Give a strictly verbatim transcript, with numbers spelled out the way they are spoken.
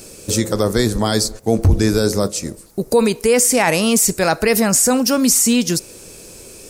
agir cada vez mais com o poder legislativo. O Comitê Cearense pela Prevenção de Homicídios